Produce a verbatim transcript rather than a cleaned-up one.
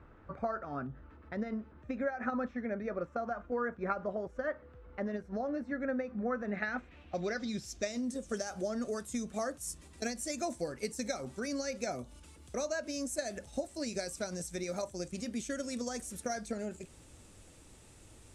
apart on, and then figure out how much you're going to be able to sell that for if you have the whole set. And then as long as you're going to make more than half of whatever you spend for that one or two parts, then I'd say go for it. It's a go. Green light, go. But all that being said, hopefully you guys found this video helpful. If you did, be sure to leave a like, subscribe, turn on notifications.